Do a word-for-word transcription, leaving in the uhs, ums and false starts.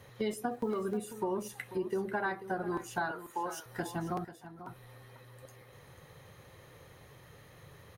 És de color gris fosc i té un caràcter dorsal fosc que sembla un...